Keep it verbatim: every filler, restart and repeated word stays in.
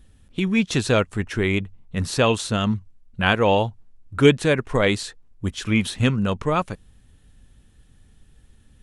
He reaches out for trade and sells some, not all, goods at a price which leaves him no profit.